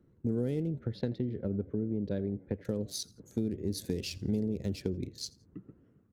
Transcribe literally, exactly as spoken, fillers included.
The remaining percentage of the Peruvian diving petrels' food is fish, mainly anchovies.